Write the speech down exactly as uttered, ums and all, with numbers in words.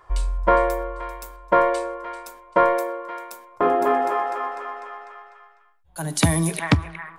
Gonna turn you